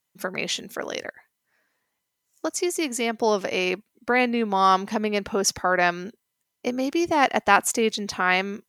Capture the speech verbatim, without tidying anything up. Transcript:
information for later. Let's use the example of a brand new mom coming in postpartum. It may be that at that stage in time,